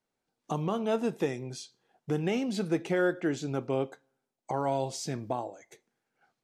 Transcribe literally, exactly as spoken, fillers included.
Among other things, the names of the characters in the book are all symbolic.